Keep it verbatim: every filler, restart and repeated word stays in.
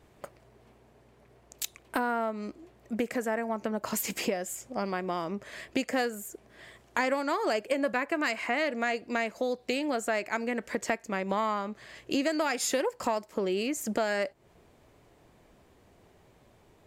Um, because I didn't want them to call C P S on my mom, because I don't know, like in the back of my head, my, my whole thing was like, I'm going to protect my mom, even though I should have called police, but